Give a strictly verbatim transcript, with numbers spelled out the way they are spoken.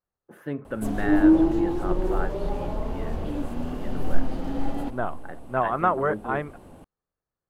I think the Mavs will be a top five seed in, in the West. No, I, no, I I'm not worried. I'm